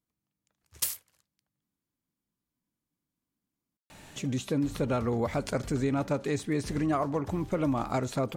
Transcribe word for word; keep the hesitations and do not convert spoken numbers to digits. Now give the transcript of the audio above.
شديستن استدارو وحصرت زينات اس بي اس تግርኛ قربلكم فلما ارسات